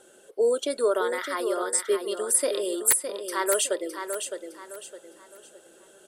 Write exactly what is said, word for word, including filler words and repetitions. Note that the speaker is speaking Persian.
اوج دوران حیات به ویروس ایدز مبتلا شده بود.